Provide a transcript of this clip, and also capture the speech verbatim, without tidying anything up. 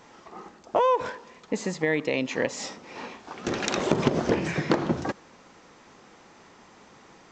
Oh, this is very dangerous.